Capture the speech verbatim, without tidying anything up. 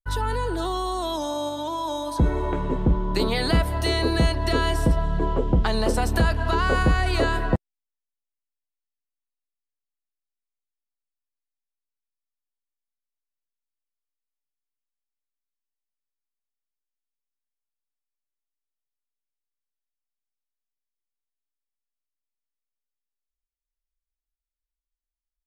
Trying to lose, then you're left in the dust, unless I stuck by you.